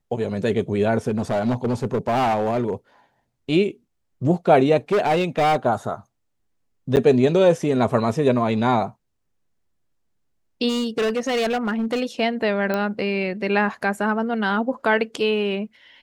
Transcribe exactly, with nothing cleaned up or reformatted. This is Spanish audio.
obviamente hay que cuidarse, no sabemos cómo se propaga o algo. Y buscaría qué hay en cada casa, dependiendo de si en la farmacia ya no hay nada. Y creo que sería lo más inteligente, ¿verdad? De, de las casas abandonadas, buscar que,